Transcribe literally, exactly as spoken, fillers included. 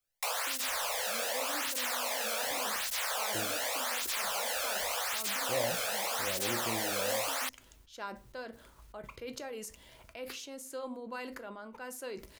शहात्तर अठ्ठेचाळीस एकशे स मोबायल क्रमांका सयत